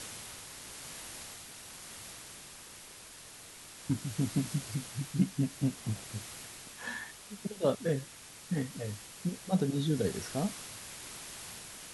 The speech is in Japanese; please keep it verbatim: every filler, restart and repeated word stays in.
ということは、ええ、ええ、ええ、まだにじゅう代ですか？